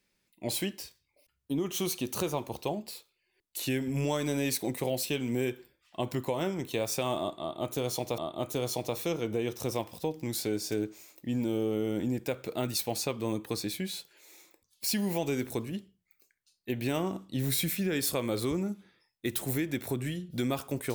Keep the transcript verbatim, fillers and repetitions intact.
Ensuite, une autre chose qui est très importante, qui est moins une analyse concurrentielle, mais un peu quand même, qui est assez intéressante à, intéressante à faire, et d'ailleurs très importante, nous c'est, c'est une, une étape indispensable dans notre processus. Si vous vendez des produits, eh bien, il vous suffit d'aller sur Amazon et trouver des produits de marques concurrentes.